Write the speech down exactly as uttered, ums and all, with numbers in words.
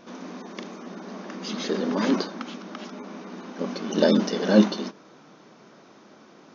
si se demanda. Ok, la integral que